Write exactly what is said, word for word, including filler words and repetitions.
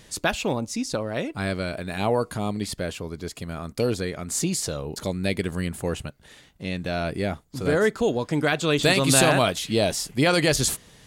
special on C I S O, right? I have a, an hour comedy special that just came out on Thursday on C I S O. It's called Negative Reinforcement. And uh, yeah. So very cool. Well, congratulations on that. Thank you so much. Yes. The other guest is